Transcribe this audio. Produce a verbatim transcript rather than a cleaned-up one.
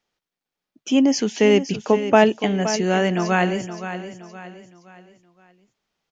Tiene su sede episcopal en la ciudad de Nogales.